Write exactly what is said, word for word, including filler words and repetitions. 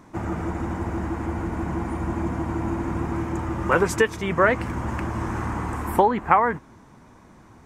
Leather stitched e-brake, fully powered